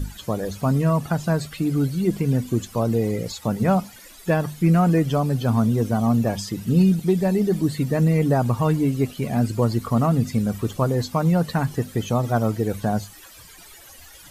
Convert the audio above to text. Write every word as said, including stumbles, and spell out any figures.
فوتبال اسپانیا پس از پیروزی تیم فوتبال اسپانیا در فینال جام جهانی زنان در سیدنی به دلیل بوسیدن لب‌های یکی از بازیکنان تیم فوتبال اسپانیا تحت فشار قرار گرفته است